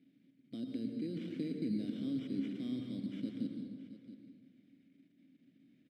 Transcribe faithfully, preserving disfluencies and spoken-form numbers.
but the bill stayed in the house is far from certain.